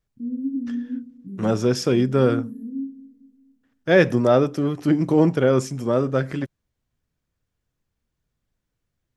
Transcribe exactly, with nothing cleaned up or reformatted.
Uhum, Mas essa aí da. uhum. É, do nada tu, tu encontra ela, assim, do nada dá aquele.